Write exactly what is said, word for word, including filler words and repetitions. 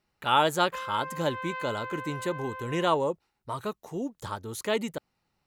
काळजाक हात घालपी कलाकृतींच्या भोंवतणी रावप म्हाका खूब धादोसकाय दिता.